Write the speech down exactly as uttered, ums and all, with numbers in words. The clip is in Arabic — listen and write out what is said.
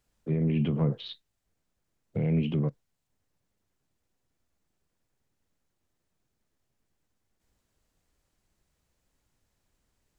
هي مش ديفايس. هي مش ديفايس.